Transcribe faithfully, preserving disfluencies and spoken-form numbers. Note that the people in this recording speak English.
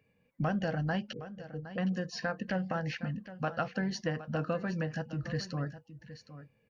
Bandaranaike ended capital punishment, but after his death the government had been restored.